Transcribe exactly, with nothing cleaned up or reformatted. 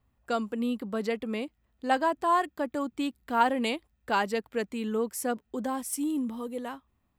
कम्पनीक बजटमे लगातार कटौतीक कारणेँ काजक प्रति लोकसभ उदासीन भऽ गेलाह।